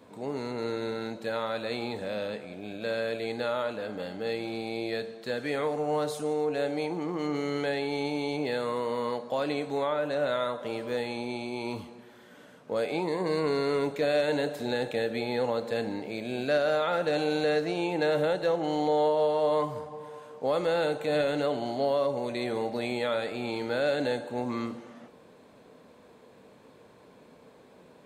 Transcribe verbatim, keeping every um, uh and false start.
كنت عليها إلا لنعلم من يتبع الرسول ممن ينقلب على عقبيه وإن كانت لكبيرة إلا على الذين هدى الله وما كان الله ليضيع إيمانكم